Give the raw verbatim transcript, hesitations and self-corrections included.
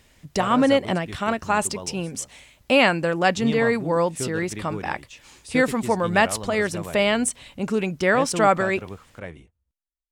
dominant and iconoclastic teams, and their legendary World Series comeback. Hear from former Mets players and fans, including Darryl Strawberry.